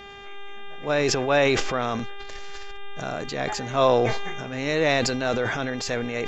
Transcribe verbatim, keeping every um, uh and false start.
ways away from uh, Jackson Hole. I mean, it adds another one hundred seventy-eight